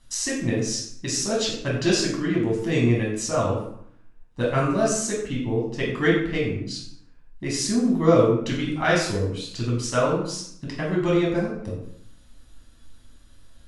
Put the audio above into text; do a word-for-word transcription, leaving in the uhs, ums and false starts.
Sickness is such a disagreeable thing in itself that unless sick people take great pains, they soon grow to be eyesores to themselves and everybody about them.